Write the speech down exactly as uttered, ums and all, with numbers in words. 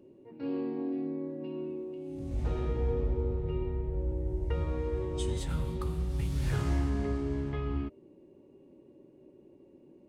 去找个明了。